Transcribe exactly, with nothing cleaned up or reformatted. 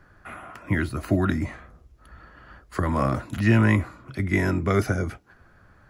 Here's the forty from uh, Jimmy. Again, both have